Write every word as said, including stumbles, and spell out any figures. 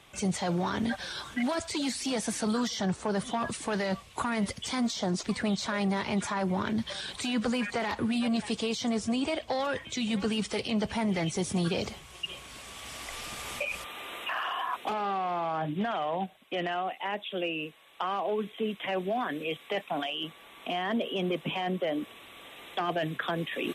in Taiwan. What do you see as a solution for the for, for the current tensions between China and Taiwan? Do you believe that a reunification is needed, or do you believe that independence is needed? Uh, no, you know, actually, R O C Taiwan is definitely an independent sovereign country.